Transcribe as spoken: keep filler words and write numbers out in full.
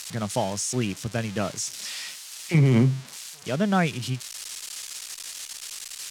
gonna fall asleep, but then he does. Mm-hmm. The other night, he